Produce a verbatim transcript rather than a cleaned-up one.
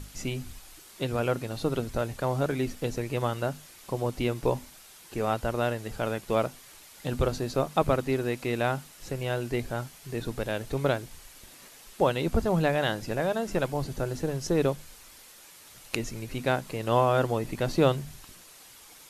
¿sí? El valor que nosotros establezcamos de release es el que manda como tiempo que va a tardar en dejar de actuar el proceso a partir de que la señal deja de superar este umbral. Bueno, y después tenemos la ganancia. La ganancia la podemos establecer en cero, que significa que no va a haber modificación